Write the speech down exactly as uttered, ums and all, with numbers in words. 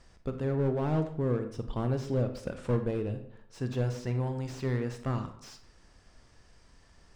But there were wild words upon his lips that forbade it, suggesting only serious thoughts.